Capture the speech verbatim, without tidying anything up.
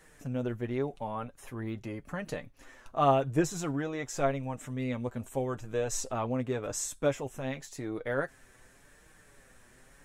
Another video on three D printing. Uh, this is a really exciting one for me. I'm looking forward to this. Uh, I want to give a special thanks to Eric